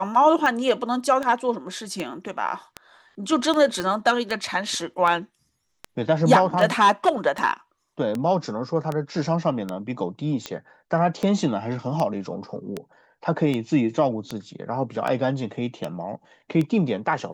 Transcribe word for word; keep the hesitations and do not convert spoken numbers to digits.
猫的话，你也不能教它做什么事情，对吧？你就真的只能当一个铲屎官。对，但是猫养着它，供着它。对，猫只能说它的智商上面呢比狗低一些，但它天性呢还是很好的一种宠物，它可以自己照顾自己，然后比较爱干净，可以舔毛，可以定点大小